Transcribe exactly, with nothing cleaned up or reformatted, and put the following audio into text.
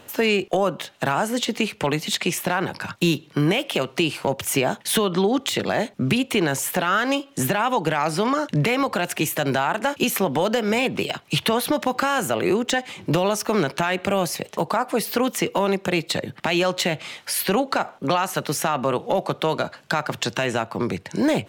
sastoji od različitih političkih stranaka i neke od tih opcija su odlučile biti na strani zdravog razuma, demokratskih standarda i slobode medija. I to smo pokazali jučer dolaskom na taj prosvjed. O kakvoj struci oni pričaju? Pa jel će struka glasati u Saboru oko toga kakav će taj zakon biti? Ne.